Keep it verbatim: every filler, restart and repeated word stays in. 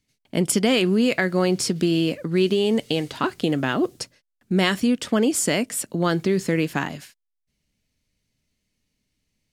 And today we are going to be reading and talking about Matthew twenty-six, one through thirty-five.